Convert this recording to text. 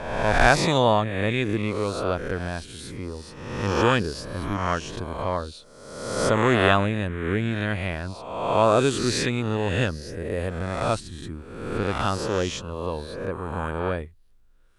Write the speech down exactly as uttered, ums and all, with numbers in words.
passing along many of the Negroes left their masters' fields and joined us as we marched to the cars. Some were yelling and wringing their hands, while others were singing little hymns that they had been accustomed to for the consolation of those that were going away.